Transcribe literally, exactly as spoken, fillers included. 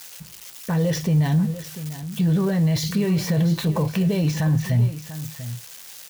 Palestinan, juduen espioi zerbitzuko kide izan zen.